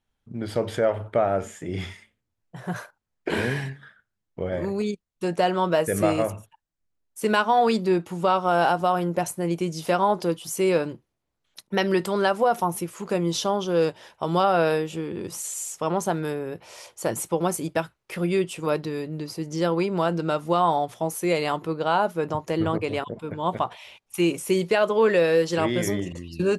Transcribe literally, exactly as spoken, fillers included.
ne s'observe pas assez. Ouais, Oui, totalement. Bah, c'est c'est marrant. c'est marrant, oui, de pouvoir euh, avoir une personnalité différente. Tu sais. euh, Même le ton de la voix, enfin c'est fou comme il change. euh, Enfin, moi, euh, je c'est- vraiment ça me, ça, c'est pour moi c'est hyper curieux, tu vois, de, de se dire oui, moi de ma voix en français elle est un peu grave, dans telle langue elle est un peu moins. Enfin c'est c'est hyper drôle. euh, J'ai Oui, l'impression que oui, c'est oui.